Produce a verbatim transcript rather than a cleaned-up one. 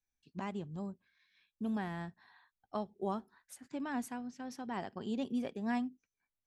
chỉ ba điểm thôi. Nhưng mà ồ, ủa sao thế mà sao sao sao bà lại có ý định đi dạy tiếng Anh?